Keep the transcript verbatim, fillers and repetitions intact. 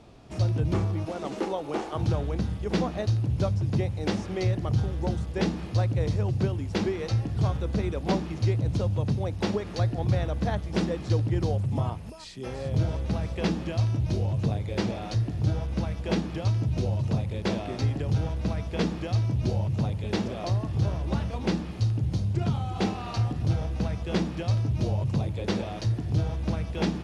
Underneath me when I'm flowing, I'm knowing your front end ducks is getting smeared. My crew roasted like a hillbilly's beard. Constipated monkeys getting to the point quick, like my man Apache said, yo, get off my shit. Walk like a duck, walk like a duck. Walk like a duck, walk like a duck. You need to walk like a duck, walk like a duck. Uh-huh. Like a duck. Walk like a duck, walk like a duck. Walk like a